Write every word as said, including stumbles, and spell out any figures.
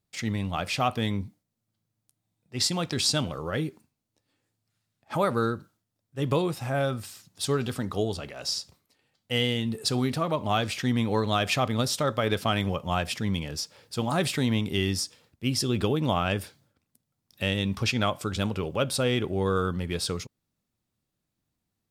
streaming, live shopping, they seem like they're similar, right? However, they both have sort of different goals, I guess. And so when we talk about live streaming or live shopping, let's start by defining what live streaming is. So live streaming is basically going live and pushing it out, for example, to a website or maybe a social